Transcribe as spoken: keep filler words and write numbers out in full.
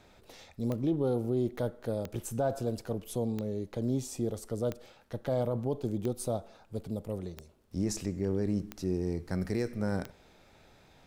Не могли бы вы, как председатель антикоррупционной комиссии, рассказать, какая работа ведется в этом направлении? Если говорить конкретно,